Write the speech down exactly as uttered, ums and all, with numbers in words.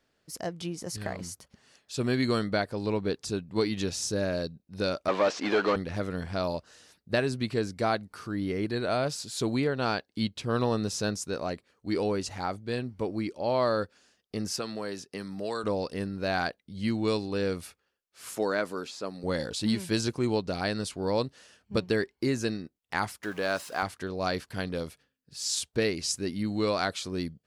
of Jesus yeah. Christ. So maybe going back a little bit to what you just said, the of us either going to heaven or hell, that is because God created us. So we are not eternal in the sense that like we always have been, but we are in some ways immortal in that you will live forever somewhere. So you mm. physically will die in this world, but mm. there is an after death, afterlife kind of space that you will actually